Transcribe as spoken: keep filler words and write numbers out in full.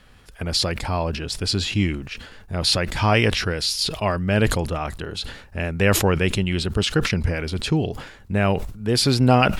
and a psychologist. This is huge. Now, psychiatrists are medical doctors, and therefore they can use a prescription pad as a tool. Now, this is not